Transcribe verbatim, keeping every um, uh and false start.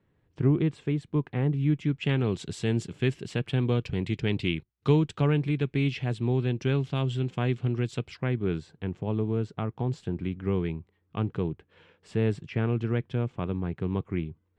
through its Facebook and YouTube channels since fifth September twenty twenty. Quote, currently the page has more than twelve thousand five hundred subscribers and followers are constantly growing, unquote, says channel director Father Michael McCree.